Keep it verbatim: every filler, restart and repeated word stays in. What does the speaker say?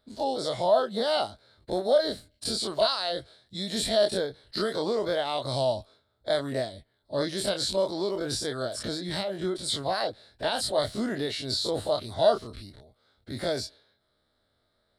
Oh, is it hard? Yeah. But what if, to survive, you just had to drink a little bit of alcohol every day? Or you just had to smoke a little bit of cigarettes because you had to do it to survive? That's why food addiction is so fucking hard for people. Because